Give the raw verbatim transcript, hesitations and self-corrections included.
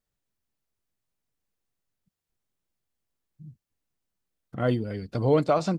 ايوه ايوه. طب هو انت اصلا